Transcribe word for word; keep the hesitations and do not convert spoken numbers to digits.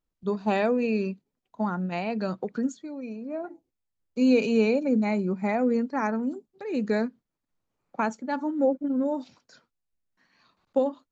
do Harry com a Meghan, o príncipe William e, e ele, né, e o Harry entraram em briga. Quase que davam um morro um no outro. Por